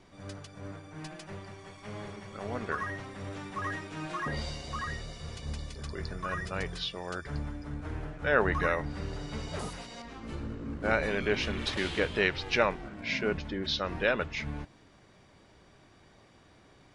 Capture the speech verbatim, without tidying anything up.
No wonder. If we can then Night Sword. There we go. That, in addition to Get Dave's Jump, should do some damage.